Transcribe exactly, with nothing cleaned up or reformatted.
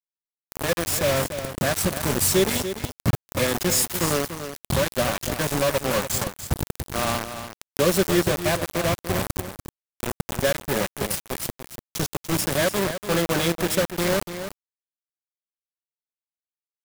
That is uh, massive for the city, and just for, my gosh, you guys are a lot of horns. Uh, those of you that haven't been up there, that's cool. It's, it's, it's just a piece of heaven, twenty-one acres up there.